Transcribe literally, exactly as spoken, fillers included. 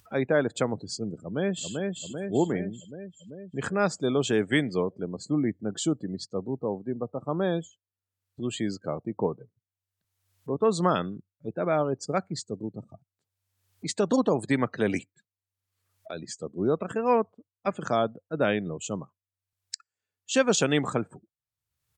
הייתה אלף תשע מאות עשרים וחמש, רומין נכנס ללא שהבין זאת למסלול להתנגשות עם הסתדרות העובדים בת החמש, זו שהזכרתי קודם. באותו זמן הייתה בארץ רק הסתדרות אחת, הסתדרות העובדים הכללית. על הסתדרויות אחרות אף אחד עדיין לא שמע. שבע שנים חלפו.